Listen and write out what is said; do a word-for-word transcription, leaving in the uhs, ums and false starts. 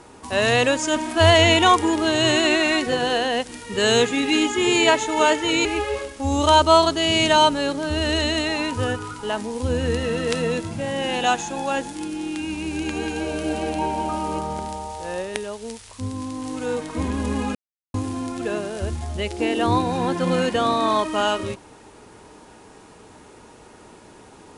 Elle se fait langoureuse, de Juvisy a choisi pour aborder l'âme heureuse, l'amoureux qu'elle a choisi. Elle roucoule, coule, coule, dès qu'elle entre dans Paris.